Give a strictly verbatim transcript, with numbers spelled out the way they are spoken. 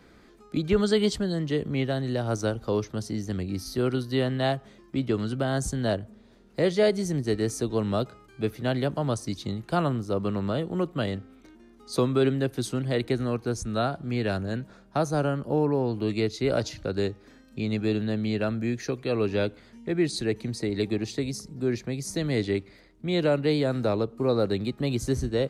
Videomuza geçmeden önce Miran ile Hazar kavuşması izlemek istiyoruz diyenler videomuzu beğensinler. Hercai dizimize destek olmak ve final yapmaması için kanalımıza abone olmayı unutmayın. Son bölümde Füsun herkesin ortasında Miran'ın Hazar'ın oğlu olduğu gerçeği açıkladı. Yeni bölümde Miran büyük şok olacak ve bir süre kimseyle görüşmek istemeyecek. Miran Reyyan'ı da alıp buralardan gitmek istese de